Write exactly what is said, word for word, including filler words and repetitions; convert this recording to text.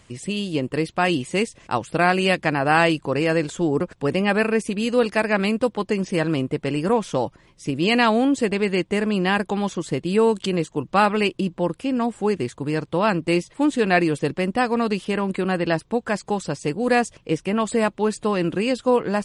Sí, y en tres países, Australia, Canadá y Corea del Sur, pueden haber recibido el cargamento potencialmente peligroso. Si bien aún se debe determinar cómo sucedió, quién es culpable y por qué no fue descubierto antes, funcionarios del Pentágono dijeron que una de las pocas cosas seguras es que no se ha puesto en riesgo la